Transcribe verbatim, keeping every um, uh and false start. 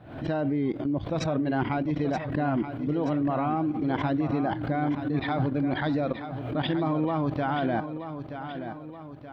كتاب المختصر من أحاديث الأحكام بلوغ المرام من أحاديث الأحكام للحافظ ابن حجر رحمه الله تعالى.